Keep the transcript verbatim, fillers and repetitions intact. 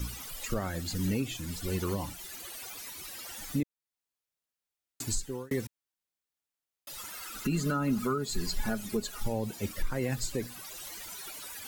tribes, and nations later on. The story of these nine verses have what's called a chiastic